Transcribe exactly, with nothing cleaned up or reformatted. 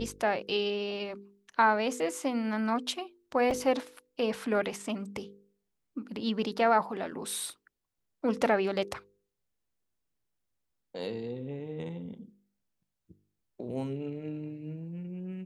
Lista, eh, a veces en la noche puede ser f- eh, fluorescente y brilla bajo la luz ultravioleta. Eh, un